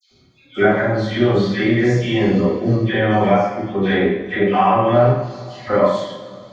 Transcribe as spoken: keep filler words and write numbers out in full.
La canción sigue siendo un tema básico de The Allman Brothers.